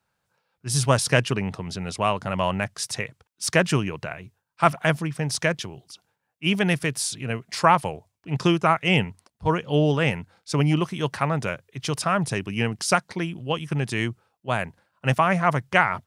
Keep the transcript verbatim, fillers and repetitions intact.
This is where scheduling comes in as well, kind of our next tip. Schedule your day. Have everything scheduled. Even if it's, you know, travel, include that in. Put it all in. So when you look at your calendar, it's your timetable. You know exactly what you're going to do when. And if I have a gap